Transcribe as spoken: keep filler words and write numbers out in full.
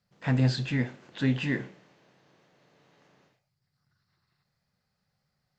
看电视剧、追剧。